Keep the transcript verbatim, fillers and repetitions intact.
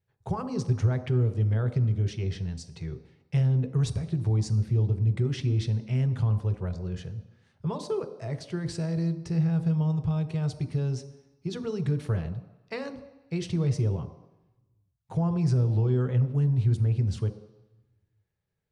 Kwame is the director of the American Negotiation Institute and a respected voice in the field of negotiation and conflict resolution. I'm also extra excited to have him on the podcast because he's a really good friend and H T Y C alum. Kwame's a lawyer, and when he was making the switch